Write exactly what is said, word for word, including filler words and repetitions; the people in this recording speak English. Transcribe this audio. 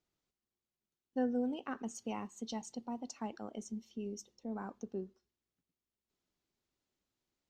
The lonely atmosphere suggested by the title is infused throughout the book.